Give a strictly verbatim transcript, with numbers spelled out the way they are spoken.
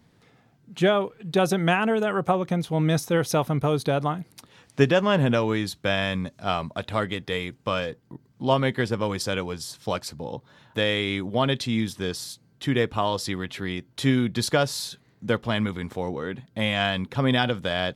Joe, does it matter that Republicans will miss their self-imposed deadline? The deadline had always been um, a target date, but lawmakers have always said it was flexible. They wanted to use this two-day policy retreat to discuss their plan moving forward. And coming out of that,